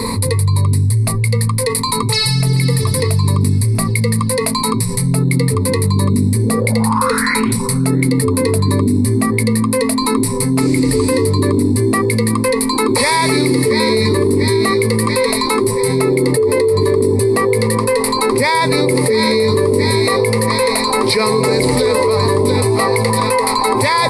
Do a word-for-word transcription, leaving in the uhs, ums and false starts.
Jungle is flip, flip, flip, flip.